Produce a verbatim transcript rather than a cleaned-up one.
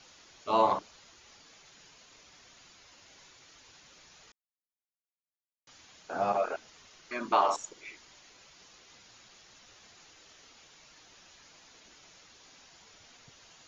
اه. اه. ينفع على الصبح.